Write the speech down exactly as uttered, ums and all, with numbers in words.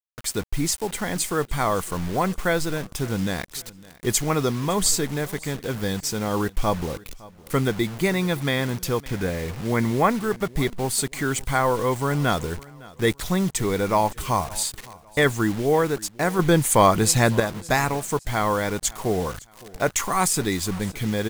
the peaceful transfer of power from one president to the next. It's one of the most significant events in our republic, from the beginning of man until today. When one group of people secures power over another, they cling to it at all costs. Every war that's ever been fought has had that battle for power at its core. Atrocities have been committed